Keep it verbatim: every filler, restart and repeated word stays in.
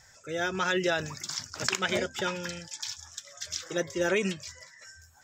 Kaya mahal yan kasi mahirap siyang tilad-tilarin.